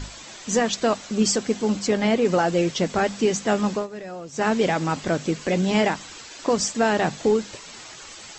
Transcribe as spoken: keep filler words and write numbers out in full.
Zašto visoki funkcioneri vladajuće partije stalno govore o zavirama protiv premijera? Ko stvara kult